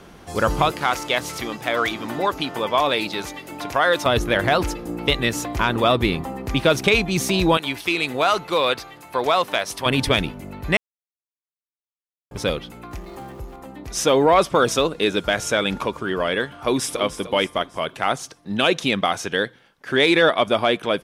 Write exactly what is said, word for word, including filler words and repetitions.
with our podcast guests to empower even more people of all ages to prioritise their health, fitness and well-being. Because K B C want you feeling well good for Wellfest twenty twenty. Next episode. So Roz Purcell is a best-selling cookery writer, host of the Bite Back podcast, Nike ambassador, creator of the Hike Life